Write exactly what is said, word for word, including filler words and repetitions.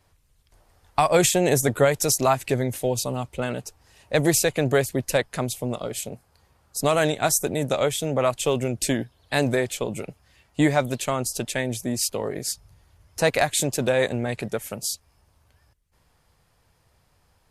Our ocean is the greatest life-giving force on our planet. Every second breath we take comes from the ocean. It's not only us that need the ocean, but our children too, and their children. You have the chance to change these stories. Take action today and make a difference.